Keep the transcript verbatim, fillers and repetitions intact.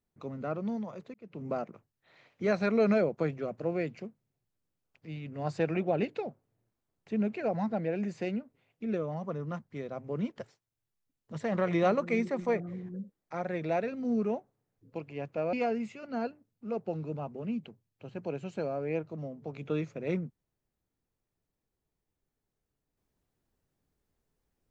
recomendaron, no, no, esto hay que tumbarlo y hacerlo de nuevo. Pues yo aprovecho y no hacerlo igualito, sino que vamos a cambiar el diseño y le vamos a poner unas piedras bonitas. O sea, en realidad lo que hice fue arreglar el muro, porque ya estaba y adicional, lo pongo más bonito. Entonces por eso se va a ver como un poquito diferente.